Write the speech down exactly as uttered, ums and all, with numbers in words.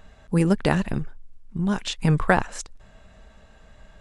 We looked at him, much impressed.